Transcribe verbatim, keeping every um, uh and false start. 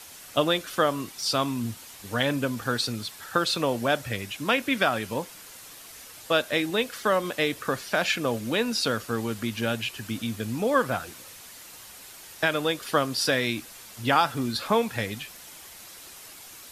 A link from some random person's personal webpage might be valuable, but a link from a professional windsurfer would be judged to be even more valuable. And a link from, say, Yahoo's homepage